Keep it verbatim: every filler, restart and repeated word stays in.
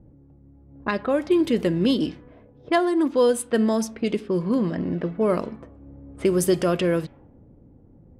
According to the myth, Helen was the most beautiful woman in the world. She was the daughter of